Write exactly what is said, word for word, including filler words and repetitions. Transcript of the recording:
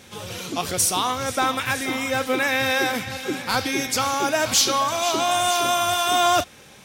آخه صاحبم علی ابن ابی طالب شد